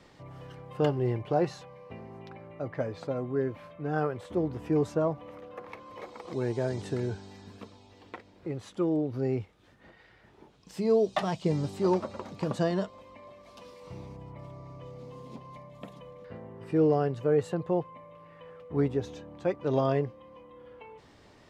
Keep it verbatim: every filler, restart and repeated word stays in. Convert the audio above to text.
firmly in place. Okay, so we've now installed the fuel cell. We're going to install the fuel back in the fuel container. The fuel line's very simple. We just take the line,